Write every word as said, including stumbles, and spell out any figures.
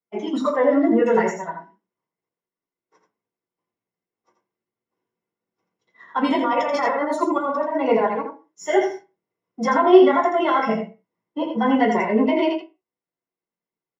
कि उसको पहले हमने न्यूट्रलाइज करा। अब इधर व्हाइट वाले शार्प में मैं उसको पूरा ऊपर तक नहीं ले जा रही हूँ, सिर्फ जहां पे यहाँ तक मेरी आंख है ये वहीं तक जाएगा। You can take